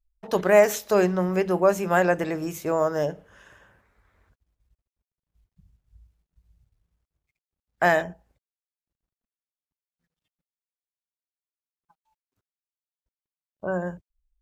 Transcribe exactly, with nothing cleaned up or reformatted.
molto presto e non vedo quasi mai la televisione. Eh, eh.